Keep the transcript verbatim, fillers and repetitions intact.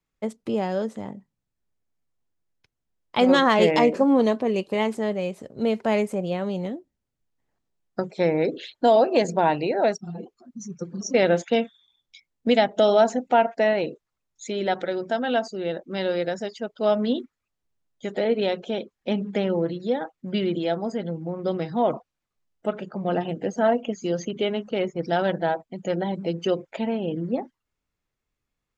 Es piadosa. Es más, Ok, hay, hay como una película sobre eso. Me parecería a mí, ¿no? ok. No, y es válido, es válido. Si tú consideras que, mira, todo hace parte de, si la pregunta me la hubiera, me lo hubieras hecho tú a mí, yo te diría que en teoría viviríamos en un mundo mejor, porque como la gente sabe que sí o sí tiene que decir la verdad, entonces la gente, yo creería